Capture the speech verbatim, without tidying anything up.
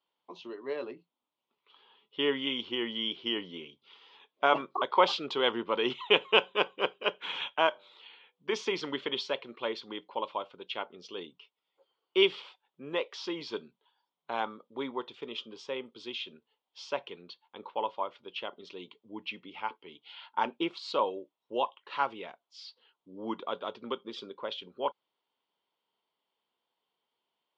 Answer it, really. Hear ye, hear ye, hear ye. Um, a question to everybody. uh, this season we finished second place and we've qualified for the Champions League. If next season um, we were to finish in the same position, second, and qualify for the Champions League, would you be happy? And if so, what caveats would, I, I didn't put this in the question, what